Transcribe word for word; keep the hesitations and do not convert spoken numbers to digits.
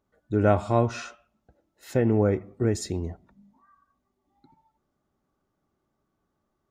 de la Roush Fenway Racing.